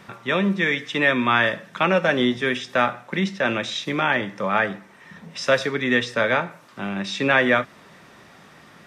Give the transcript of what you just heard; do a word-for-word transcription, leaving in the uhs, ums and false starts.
よんじゅういちねんまえカナダに移住したクリスチャンの姉妹と会い、久しぶりでしたが、市内や